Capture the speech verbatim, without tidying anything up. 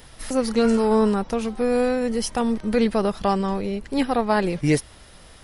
Ze względu na to, żeby gdzieś tam byli pod ochroną i nie chorowali. Jest